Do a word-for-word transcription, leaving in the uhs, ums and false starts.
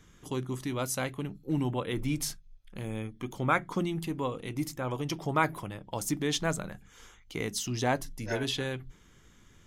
خودت گفتی باید سعی کنیم اونو با ادیت به کمک کنیم که با ادیت در واقع اینجا کمک کنه، آسیب بهش نزنه، که سوژت دیده بشه